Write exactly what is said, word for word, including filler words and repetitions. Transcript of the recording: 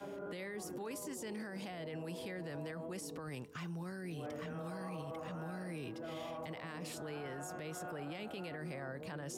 There's voices in her head, and we hear them. They're whispering, I'm worried, I'm worried, I'm worried. And Ashley is basically yanking at her hair, kind of